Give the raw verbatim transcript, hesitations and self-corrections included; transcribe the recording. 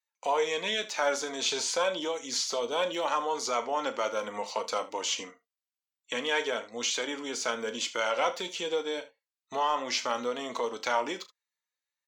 آینه طرز نشستن یا ایستادن یا همان زبان بدن مخاطب باشیم. یعنی اگر مشتری روی صندلیش به عقب تکیه داده، ما هم هوشمندانه این کار رو تقلید